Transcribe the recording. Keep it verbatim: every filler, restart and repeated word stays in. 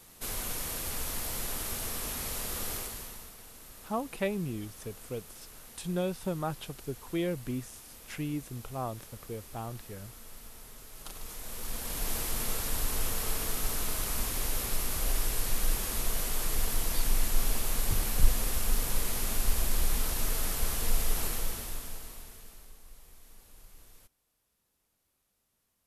"How came you," said Fritz, "to know so much of the queer beasts, trees, and plants that we have found here?"